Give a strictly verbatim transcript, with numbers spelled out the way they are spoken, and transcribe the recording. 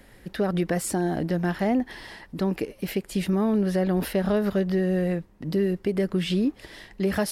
territoire du bassin de Marennes. Donc effectivement, nous allons faire œuvre de, de pédagogie, les